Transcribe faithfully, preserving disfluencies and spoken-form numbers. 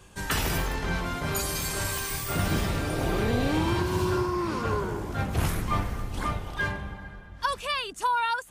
Okay, Tauros,